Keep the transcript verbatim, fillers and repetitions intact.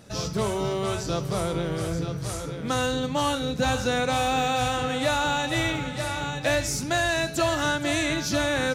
تو سفر من منتظرم، یعنی اسم تو همیشه